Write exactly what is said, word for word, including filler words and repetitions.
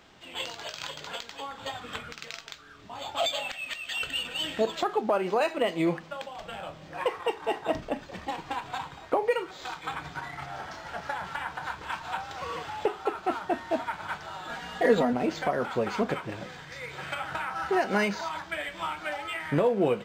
That Chuckle Buddy's laughing at you. Go get him. There's our nice fireplace. Look at that. Isn't that nice? No wood.